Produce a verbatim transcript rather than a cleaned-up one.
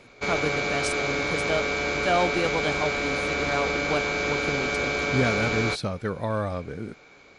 probably the best one, because they'll, they'll be able to help you figure out what, what can we do. Yeah, that is, uh, there are uh,